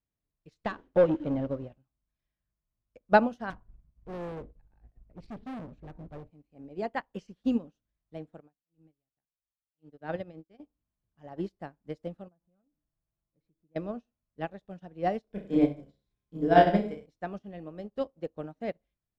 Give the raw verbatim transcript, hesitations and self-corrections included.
está hoy en el gobierno. Vamos a eh, exigimos la comparecencia inmediata, exigimos la información inmediata. Indudablemente, a la vista de esta información, exigiremos las responsabilidades pertinentes. Indudablemente, estamos en el momento de conocer